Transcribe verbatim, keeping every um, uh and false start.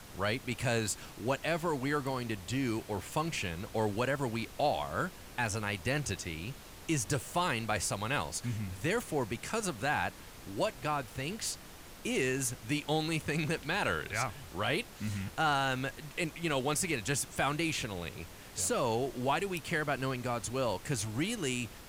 right? Because whatever we are going to do or function or whatever we are as an identity is defined by someone else. Mm-hmm. Therefore, because of that, what God thinks is the only thing that matters, yeah. right? Mm-hmm. Um, and, you know, once again, just foundationally. Yeah. So why do we care about knowing God's will? Because really,